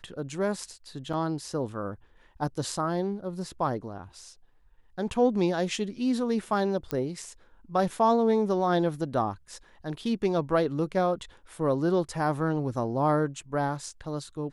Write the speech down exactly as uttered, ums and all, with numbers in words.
addressed to John Silver at the sign of the Spyglass, and told me I should easily find the place by following the line of the docks and keeping a bright lookout for a little tavern with a large brass telescope